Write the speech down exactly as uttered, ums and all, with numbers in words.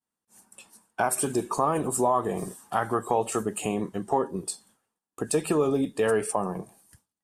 After the decline of logging, agriculture became important, particularly dairy farming.